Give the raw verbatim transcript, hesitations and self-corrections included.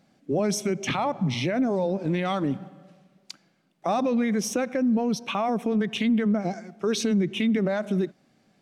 was the top general in the army, probably the second most powerful in the kingdom, person in the kingdom after the